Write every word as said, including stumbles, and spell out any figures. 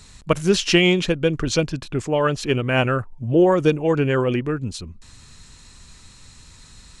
But this change had been presented to Florence in a manner more than ordinarily burdensome.